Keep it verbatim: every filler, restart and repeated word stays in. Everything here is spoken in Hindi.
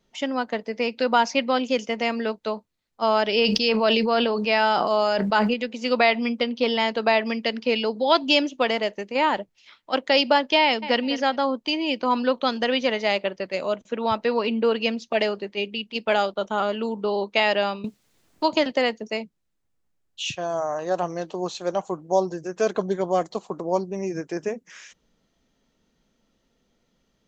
ऑप्शन हुआ करते थे, एक तो बास्केटबॉल खेलते थे हम लोग तो, और एक ये वॉलीबॉल हो गया, और बाकी जो किसी को बैडमिंटन खेलना है तो बैडमिंटन खेल लो, बहुत गेम्स पड़े रहते थे यार। और कई बार क्या है, गर्मी ज्यादा होती थी तो हम लोग तो अंदर भी चले जाया करते थे, और फिर वहां पे वो इंडोर गेम्स पड़े होते थे, डी टी पड़ा होता था, लूडो, कैरम, वो खेलते रहते थे। अच्छा यार, हमें तो उस समय ना फुटबॉल देते थे, और कभी कभार तो फुटबॉल भी नहीं देते थे।